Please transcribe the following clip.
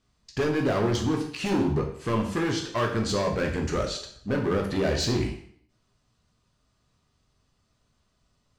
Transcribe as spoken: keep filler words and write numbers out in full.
Extended hours with Cube from First Arkansas Bank and Trust. Member F D I C.